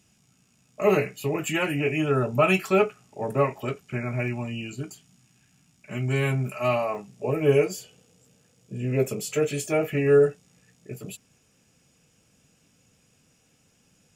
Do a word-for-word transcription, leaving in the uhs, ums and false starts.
Okay, so what you got, you got either a bunny clip or a belt clip, depending on how you want to use it. And then um, what it is, is you've got some stretchy stuff here. Get some